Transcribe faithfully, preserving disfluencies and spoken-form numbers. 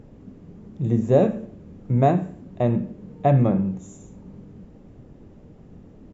Lizeth Math and Emmons